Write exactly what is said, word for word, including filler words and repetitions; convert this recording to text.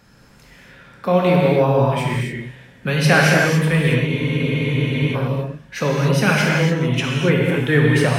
高丽国王王绪，门下侍中崔莹，受门下侍中李成桂反对无效，